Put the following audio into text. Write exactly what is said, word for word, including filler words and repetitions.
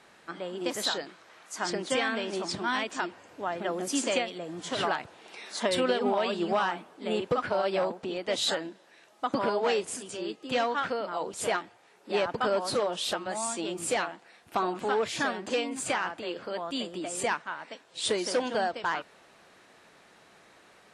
你的神曾將你從埃及為奴之地領出來，除了我以外，你不可有別的神，不可為自己雕刻偶像，也不可做什麼形象，仿佛上天下地和地底下水中的百